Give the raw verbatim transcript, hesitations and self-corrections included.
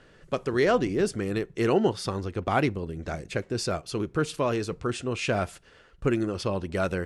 But the reality is, man, it, it almost sounds like a bodybuilding diet. Check this out. So we, first of all, he has a personal chef putting this all together.